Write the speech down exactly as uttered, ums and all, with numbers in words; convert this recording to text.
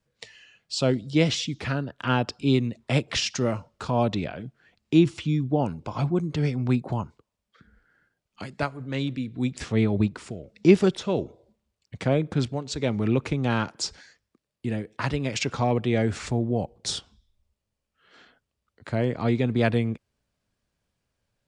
So yes, you can add in extra cardio if you want, but I wouldn't do it in week one. I, that would maybe week three or week four, if at all. Okay, because once again, we're looking at, you know, adding extra cardio for what? Okay, are you going to be adding